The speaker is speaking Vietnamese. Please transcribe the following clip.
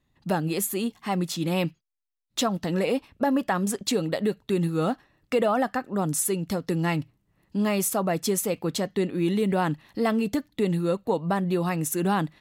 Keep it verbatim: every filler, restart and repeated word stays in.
và nghĩa sĩ hai mươi chín em. Trong thánh lễ, ba mươi tám dự trưởng đã được tuyên hứa, kế đó là các đoàn sinh theo từng ngành. Ngay sau bài chia sẻ của cha tuyên úy liên đoàn là nghi thức tuyên hứa của ban điều hành sứ đoàn